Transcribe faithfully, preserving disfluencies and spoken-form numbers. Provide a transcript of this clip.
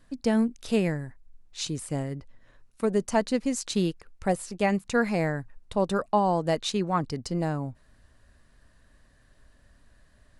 "I don't care," she said, for the touch of his cheek pressed against her hair told her all that she wanted to know.